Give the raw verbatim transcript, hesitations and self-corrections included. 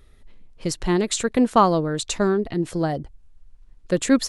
His panic-stricken followers turned and fled. The troops